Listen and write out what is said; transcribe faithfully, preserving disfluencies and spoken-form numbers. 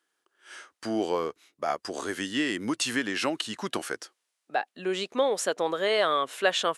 pour, euh, bah, pour réveiller et motiver les gens qui écoutent en fait. Bah, logiquement, on s'attendrait à un flash info